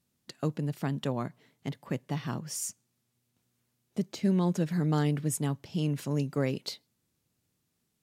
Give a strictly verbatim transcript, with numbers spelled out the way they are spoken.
to open the front door and quit the house. The tumult of her mind was now painfully great.